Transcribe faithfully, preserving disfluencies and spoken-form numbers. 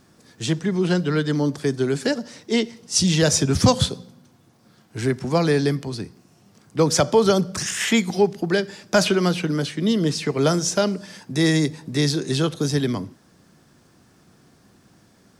J'ai plus besoin de le démontrer, de le faire. Et si j'ai assez de force, je vais pouvoir l'imposer. Donc ça pose un très gros problème, pas seulement sur le masculinisme, mais sur l'ensemble des, des, des autres éléments.